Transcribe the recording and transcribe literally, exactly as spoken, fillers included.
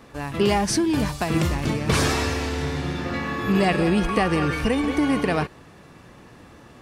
Las Azul y las Paritarias. La revista del Frente de Trabajo.